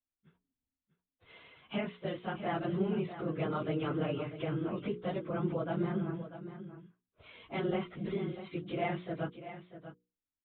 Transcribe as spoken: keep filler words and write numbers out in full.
Hester satt även hon i skuggan av den gamla eken och tittade på de båda männen. En lätt bris fick gräset att